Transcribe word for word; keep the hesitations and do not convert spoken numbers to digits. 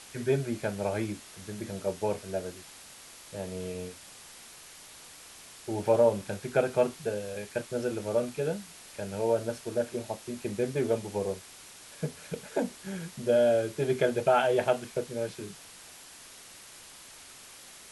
كيمبيمبي كان رهيب، كيمبيمبي كان جبار في اللعبة دي يعني. وفاران كان في كار- كارت كارت نازل لفاران كده، كان هو الناس كلها فيهم حاطين كيمبيمبي وجنبه فاران. ده تيبيكال دفاع اي حد في فات اتنين وعشرين.